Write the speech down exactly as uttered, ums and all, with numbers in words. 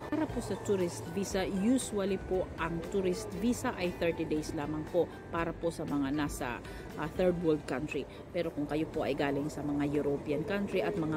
Para po sa tourist visa, usually po ang tourist visa ay thirty days lamang po para po sa mga nasa uh, third world country. Pero kung kayo po ay galing sa mga European country at mga